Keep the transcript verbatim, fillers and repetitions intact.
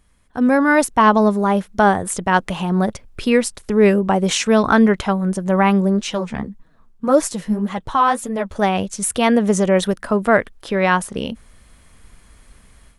A murmurous babble of life buzzed about the hamlet, pierced through by the shrill undertones of the wrangling children, most of whom had paused in their play to scan the visitors with covert curiosity.